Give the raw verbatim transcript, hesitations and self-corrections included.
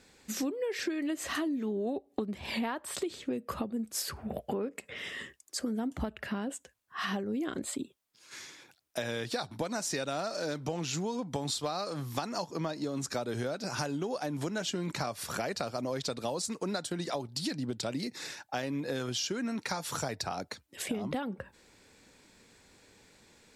Wunderschönes Hallo und herzlich willkommen zurück zu unserem Podcast. Hallo Janzi. Äh, ja, buonasera, äh, bonjour, bonsoir, wann auch immer ihr uns gerade hört. Hallo, einen wunderschönen Karfreitag an euch da draußen und natürlich auch dir, liebe Tali, einen äh, schönen Karfreitag. Vielen ja. Dank.